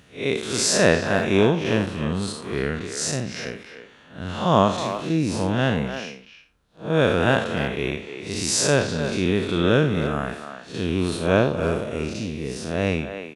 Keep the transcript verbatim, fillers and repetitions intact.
Yeah, the ocean was weird. Hard to please manage. Whoever that may be, he certainly lived a lonely life till he was well over eighty years of age.